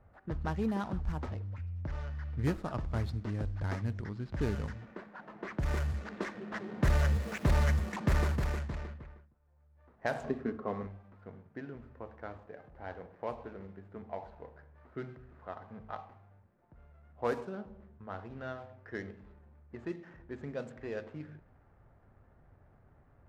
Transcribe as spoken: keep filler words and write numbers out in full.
mit Marina und Patrick. Wir verabreichen dir deine Dosis Bildung. Herzlich willkommen zum Bildungspodcast der Abteilung Fortbildung im Bistum Augsburg. Fünf Fragen ab. Heute Marina König. Ihr seht, wir sind ganz kreativ.